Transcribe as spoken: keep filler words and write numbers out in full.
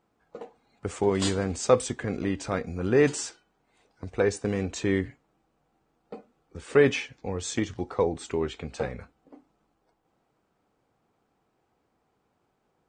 before you then subsequently tighten the lids and place them into the fridge or a suitable cold storage container.